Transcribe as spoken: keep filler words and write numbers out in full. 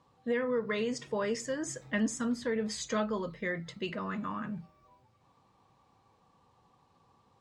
There were raised voices, and some sort of struggle appeared to be going on.